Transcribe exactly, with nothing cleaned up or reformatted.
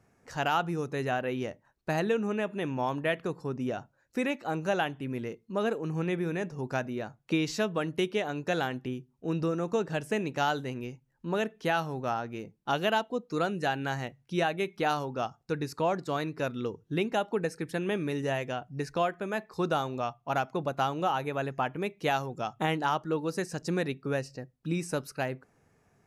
खराब ही होते जा रही है। पहले उन्होंने अपने मॉम डैड को खो दिया, फिर एक अंकल आंटी मिले मगर उन्होंने भी उन्हें धोखा दिया। केशव बंटी के अंकल आंटी उन दोनों को घर से निकाल देंगे, मगर क्या होगा आगे? अगर आपको तुरंत जानना है कि आगे क्या होगा तो डिस्कॉर्ड ज्वाइन कर लो, लिंक आपको डिस्क्रिप्शन में मिल जाएगा। डिस्कॉर्ड पे मैं खुद आऊंगा और आपको बताऊंगा आगे वाले पार्ट में क्या होगा। एंड आप लोगों से सच में रिक्वेस्ट है, प्लीज सब्सक्राइब